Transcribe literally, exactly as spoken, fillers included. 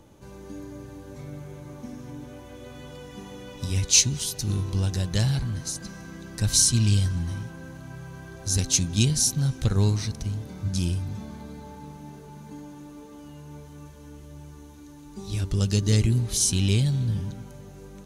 Я чувствую благодарность ко Вселенной за чудесно прожитый день. Я благодарю Вселенную